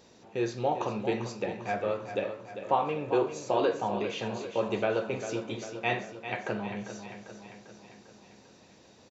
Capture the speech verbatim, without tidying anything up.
He is more convinced than ever that farming builds solid foundations for developing cities and economies.